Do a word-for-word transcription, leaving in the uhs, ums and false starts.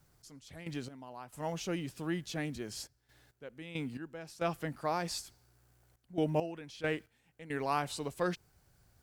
some changes in my life. And I want to show you three changes that being your best self in Christ will mold and shape in your life. So the first